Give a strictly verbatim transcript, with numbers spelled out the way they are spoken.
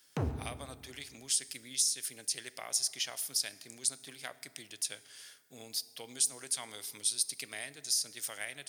Aber natürlich muss eine gewisse finanzielle Basis geschaffen sein, die muss natürlich abgebildet sein. Und da müssen alle zusammenhelfen. Also das ist die Gemeinde, das sind die Vereine,